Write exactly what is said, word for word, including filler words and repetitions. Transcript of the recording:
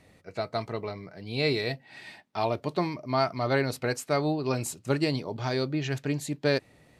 tam problém nie je, ale potom má, má verejnosť predstavu len z tvrdení obhajoby, že v princípe